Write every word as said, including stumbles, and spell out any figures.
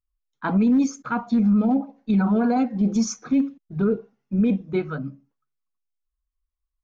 Administrativement, il relève du district de Mid Devon.